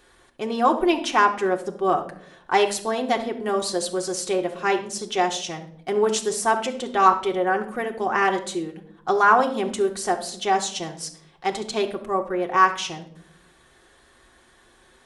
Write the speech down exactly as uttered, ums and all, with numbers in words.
In the opening chapter of the book, I explained that hypnosis was a state of heightened suggestion in which the subject adopted an uncritical attitude, allowing him to accept suggestions and to take appropriate action.